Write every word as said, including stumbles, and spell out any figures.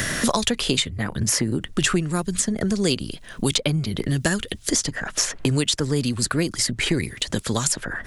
An altercation now ensued between Robinson and the lady, which ended in a bout at fisticuffs, in which the lady was greatly superior to the philosopher.